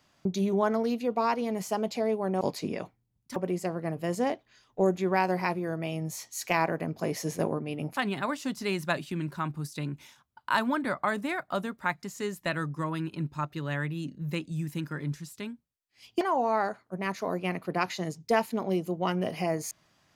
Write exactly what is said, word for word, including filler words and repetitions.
Do you want to leave your body in a cemetery where no one to you? Nobody's ever going to visit? Or do you rather have your remains scattered in places that were meaningful? Tanya, our show today is about human composting. I wonder, are there other practices that are growing in popularity that you think are interesting? You know, our, our natural organic reduction is definitely the one that has